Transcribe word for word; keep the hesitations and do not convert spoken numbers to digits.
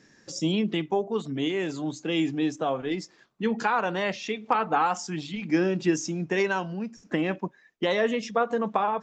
Sim, tem poucos meses, uns três meses talvez, e o cara, né, cheio padaço, gigante, assim, treina há muito tempo, e aí a gente batendo papo,